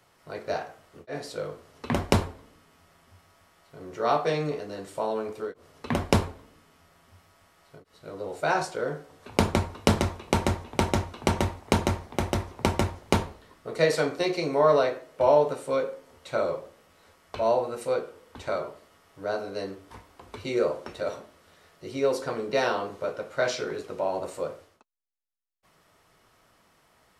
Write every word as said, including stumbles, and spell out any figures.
like that. Okay, so, so I'm dropping and then following through. So, so a little faster. Okay, so I'm thinking more like ball of the foot, toe. Ball of the foot, toe, rather than heel, toe. The heel's coming down, but the pressure is the ball of the foot.